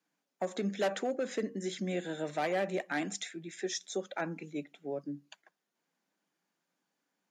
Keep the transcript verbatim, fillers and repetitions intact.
Auf dem Plateau befinden sich mehrere Weiher, die einst für die Fischzucht angelegt wurden.